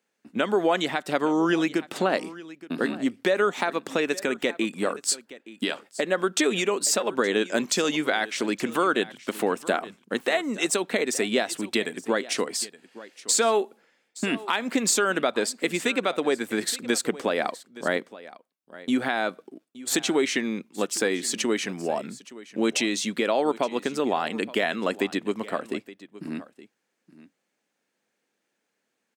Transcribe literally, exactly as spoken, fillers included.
Number one, you have to have a really good play. Right? You better have a play that's going to get eight yards. Yeah. And number two, you don't celebrate it until you've actually converted the fourth down. Right? Then it's okay to say, yes, we did it. Right choice. So hmm, I'm concerned about this. If you think about the way that this, this could play out, right? You have situation, let's say situation one, which is you get all Republicans aligned, again, like they did with McCarthy. Mm-hmm.